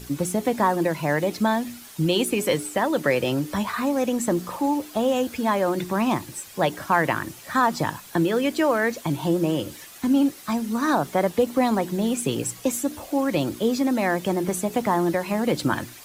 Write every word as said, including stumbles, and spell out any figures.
Pacific Islander Heritage Month, Macy's is celebrating by highlighting some cool A A P I-owned brands like Cardon, Kaja, Amelia George, and Hey Mave. I mean, I love that a big brand like Macy's is supporting Asian American and Pacific Islander Heritage Month.